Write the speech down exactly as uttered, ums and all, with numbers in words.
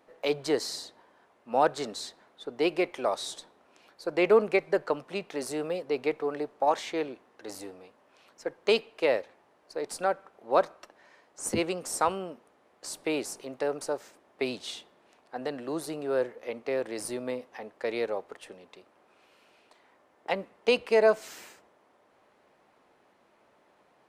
edges, margins, so they get lost. So, they do not get the complete resume, they get only partial resume. So, take care. So, it is not worth saving some space in terms of page and then losing your entire resume and career opportunity. And take care of